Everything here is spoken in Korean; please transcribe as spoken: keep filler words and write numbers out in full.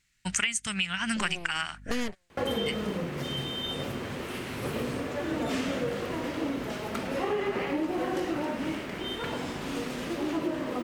브레인스토밍을 하는 거니까. 네. 네.